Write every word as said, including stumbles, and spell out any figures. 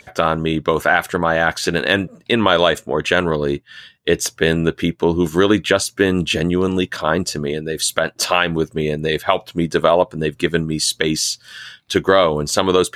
on me, both after my accident and in my life more generally. It's been the people who've really just been genuinely kind to me, and they've spent time with me, and they've helped me develop, and they've given me space to grow. And some of those